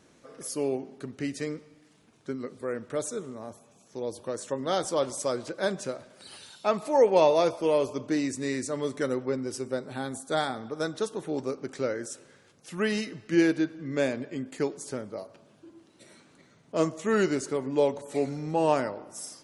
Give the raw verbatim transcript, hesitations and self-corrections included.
saw competing, didn't look very impressive, and I thought I was a quite strong man, so I decided to enter. And for a while, I thought I was the bee's knees and was going to win this event hands down. But then just before the, the close, three bearded men in kilts turned up and threw this kind of log for miles.